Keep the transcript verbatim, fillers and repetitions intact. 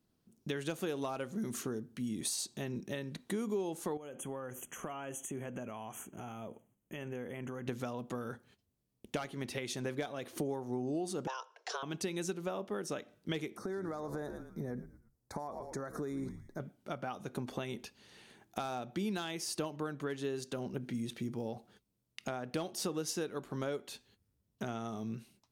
there's definitely a lot of room for abuse. And, and Google, for what it's worth, tries to head that off uh, in their Android developer documentation. They've got like four rules about commenting as a developer. It's like, make it clear and relevant, you know, talk directly ab- about the complaint. Uh, be nice, don't burn bridges, don't abuse people. Uh, don't solicit or promote um,